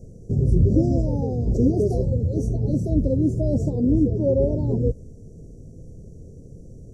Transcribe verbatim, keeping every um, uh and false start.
Sí, y esta, esta, esta entrevista es a mil por hora.